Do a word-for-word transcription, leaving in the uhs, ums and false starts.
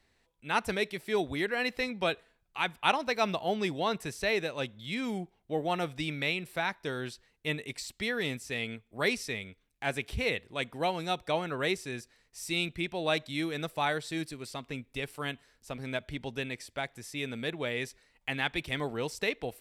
not to make you feel weird or anything, but I've, I don't think I'm the only one to say that, like, you were one of the main factors in experiencing racing as a kid, like growing up, going to races, seeing people like you in the fire suits. It was something different, something that people didn't expect to see in the midways, and that became a real staple